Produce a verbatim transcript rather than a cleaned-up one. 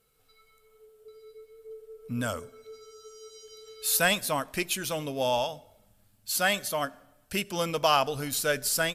No. Saints aren't pictures on the wall. Saints aren't people in the Bible who said saint